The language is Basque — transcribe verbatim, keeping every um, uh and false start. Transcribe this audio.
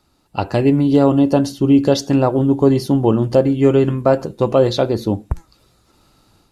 Akademia honetan zuri ikasten lagunduko dizun boluntariororen bat topa dezakezu.